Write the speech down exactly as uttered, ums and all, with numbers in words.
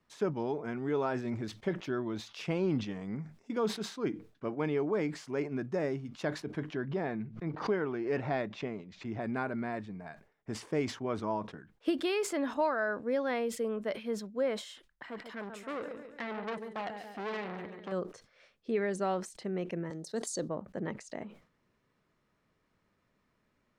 Sybil, and realizing his picture was changing, he goes to sleep. But when he awakes late in the day, he checks the picture again, and clearly it had changed. He had not imagined that. His face was altered. He gazed in horror, realizing that his wish had come true. And with that fear and guilt, he resolves to make amends with Sybil the next day.